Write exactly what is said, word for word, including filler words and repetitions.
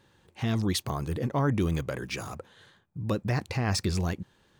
have responded and are doing a better job. But that task is like